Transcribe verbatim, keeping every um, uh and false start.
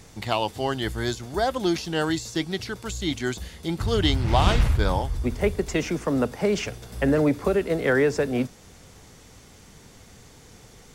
in California for his revolutionary signature procedures, including live fill. We take the tissue from the patient, and then we put it in areas that need